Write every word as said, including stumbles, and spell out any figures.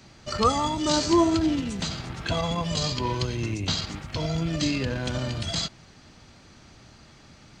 Come a voi, come a voi, un dia.